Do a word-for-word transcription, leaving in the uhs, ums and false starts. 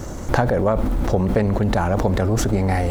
ถ้าเกิดว่าผมเป็นคุณจ๋าแล้วผมจะรู้สึกยังไง